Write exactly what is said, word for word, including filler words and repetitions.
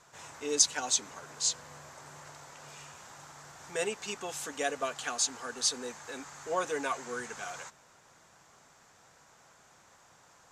is calcium hardness. Many people forget about calcium hardness and they, and, or they're not worried about it.